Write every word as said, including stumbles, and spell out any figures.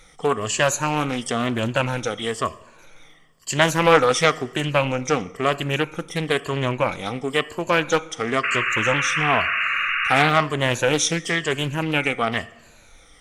고 러시아 상원 의장을 면담한 자리에서 지난 삼월 러시아 국빈 방문 중 블라디미르 푸틴 대통령과 양국의 포괄적 전략적 조정 신화와 다양한 분야에서의 실질적인 협력에 관해